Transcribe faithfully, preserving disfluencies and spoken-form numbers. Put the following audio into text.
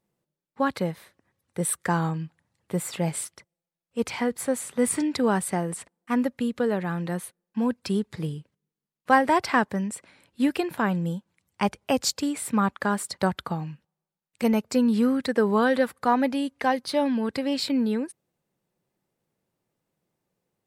What if this calm, this rest, it helps us listen to ourselves and the people around us more deeply? While that happens, you can find me at h t smartcast dot com, connecting you to the world of comedy, culture, motivation news,